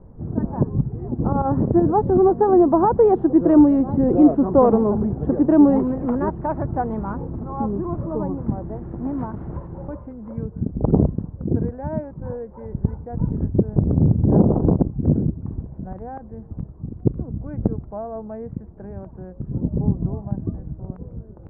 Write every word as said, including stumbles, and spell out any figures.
А серед вашого населення багато є, що підтримують іншу сторону? Що підтримують? У нас кажуть, що нема. Ну, а взрослого нема, да? Нема. Очень бьют. Стреляют, летят через снаряды. Ну, кое-что упало, у моей сестры вот полдома снесло.